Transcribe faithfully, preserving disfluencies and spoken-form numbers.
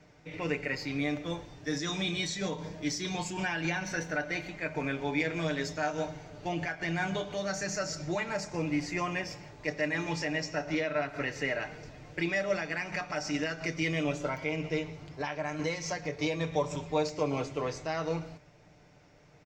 de crecimiento. Desde un inicio hicimos una alianza estratégica con el gobierno del estado, concatenando todas esas buenas condiciones que tenemos en esta tierra fresera. Primero, la gran capacidad que tiene nuestra gente, la grandeza que tiene, por supuesto, nuestro estado,